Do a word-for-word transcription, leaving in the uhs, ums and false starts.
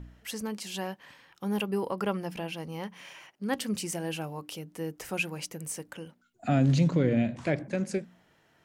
przyznać, że one robią ogromne wrażenie. Na czym ci zależało, kiedy tworzyłeś ten cykl? A, dziękuję. Tak, ten cykl